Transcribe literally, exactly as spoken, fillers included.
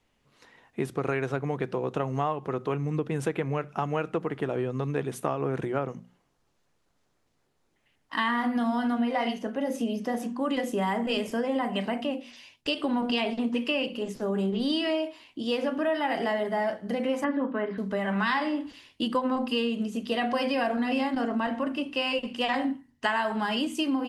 Y después regresa como que todo traumado, pero todo el mundo piensa que muer- ha muerto porque el avión donde él estaba lo derribaron. Ah, no, no me la he visto, pero sí he visto así curiosidades de eso de la guerra que, que como que hay gente que, que sobrevive y eso, pero la, la verdad regresa súper, súper mal y como que ni siquiera puede llevar una vida normal porque que, quedan traumadísimos